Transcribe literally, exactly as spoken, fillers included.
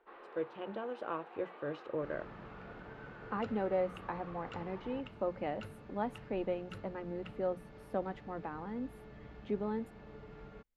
for ten dollars off your first order. I've noticed I have more energy, focus, less cravings, and my mood feels so much more balanced. Jubilance